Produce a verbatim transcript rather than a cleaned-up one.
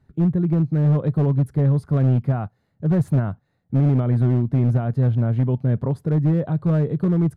inteligentného ekologického skleníka Vesna. Minimalizujú tým záťaž na životné prostredie, ako aj ekonomické